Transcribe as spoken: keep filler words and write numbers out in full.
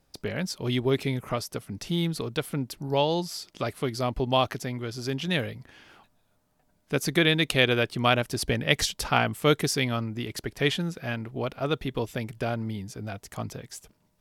experience, or you're working across different teams or different roles, like, for example, marketing versus engineering. That's a good indicator that you might have to spend extra time focusing on the expectations and what other people think done means in that context.